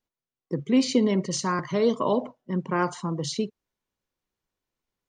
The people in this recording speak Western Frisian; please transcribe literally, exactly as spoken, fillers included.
De plysje nimt de saak heech op en praat fan besykting.